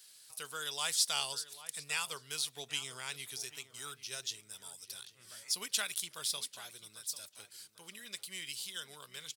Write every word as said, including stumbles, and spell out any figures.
their very lifestyles, and now they're miserable being around you because they think you're judging them all the time. So we try to keep ourselves private on that stuff. But but when you're in the community here and we're a ministry,